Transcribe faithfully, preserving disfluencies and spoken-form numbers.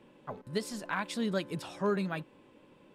Ow, this is actually like, it's hurting my